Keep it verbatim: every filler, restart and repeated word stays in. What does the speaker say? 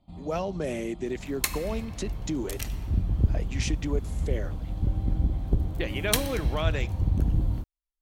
well made that if you're going to do it, uh, you should do it fairly. Yeah, you know who would run a